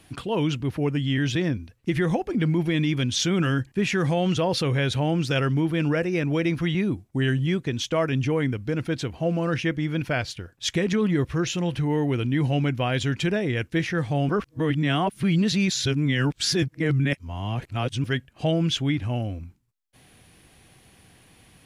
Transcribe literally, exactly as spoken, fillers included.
close before the year's end. If you're hoping to move in even sooner, Fisher Homes also has homes that are move-in ready and waiting for you, where you can start enjoying the benefits of homeownership even faster. Schedule your personal tour with a new home advisor today at Fisher Home. Home Sweet Home.